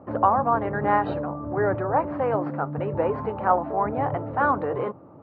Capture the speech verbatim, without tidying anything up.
Arvon International. We're a direct sales company based in California and founded in